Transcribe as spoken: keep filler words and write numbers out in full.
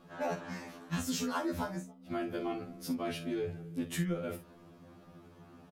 Hast du schon angefangen? Ich meine, wenn man zum Beispiel eine Tür öffnet.